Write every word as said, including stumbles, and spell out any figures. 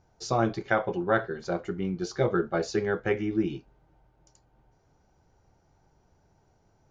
signed to Capitol Records after being discovered by singer Peggy Lee.